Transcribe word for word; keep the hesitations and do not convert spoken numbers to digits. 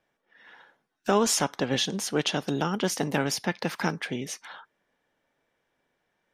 Those subdivisions which are the largest in their respective countries